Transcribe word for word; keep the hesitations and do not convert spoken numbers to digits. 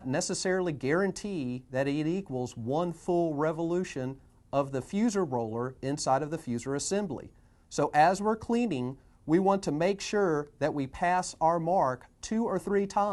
necessarily guarantee that it equals one full revolution of the fuser roller inside of the fuser assembly. So as we're cleaning, we want to make sure that we pass our mark two or three times.